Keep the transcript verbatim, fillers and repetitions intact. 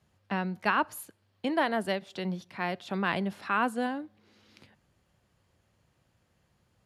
Ähm, gab es in deiner Selbstständigkeit schon mal eine Phase,